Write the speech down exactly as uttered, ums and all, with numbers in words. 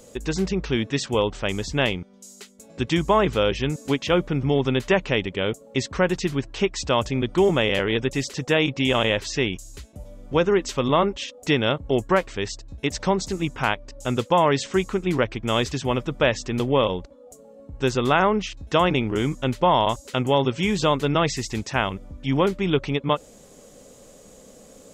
that doesn't include this world-famous name. The Dubai version, which opened more than a decade ago, is credited with kick-starting the gourmet area that is today D I F C. Whether it's for lunch, dinner, or breakfast, it's constantly packed, and the bar is frequently recognized as one of the best in the world. There's a lounge, dining room, and bar, and while the views aren't the nicest in town, you won't be looking at much